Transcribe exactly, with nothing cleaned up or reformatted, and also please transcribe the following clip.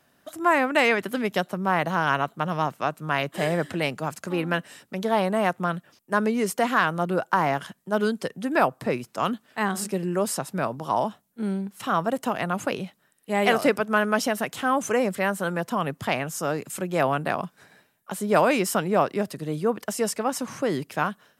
Med om det. Jag vet inte hur mycket att ta med det här att man har varit med i tv på länk och haft covid. Men, men grejen är att man, nej men just det här när du är, när du inte, du mår pyton ja. Så ska du låtsas må bra. Mm. Fan vad det tar energi. Ja, Eller typ att man, man känner så här, kanske det är influensan om jag tar en Ipren så får det gå ändå. Alltså jag är ju sån, jag, jag tycker det är jobbigt. Alltså jag ska vara så sjuk va.